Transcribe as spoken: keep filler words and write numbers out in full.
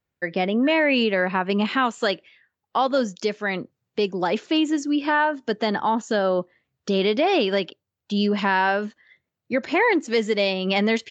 or getting married or having a house, like all those different big life phases we have, but then also day to day, like, do you have your parents visiting and there's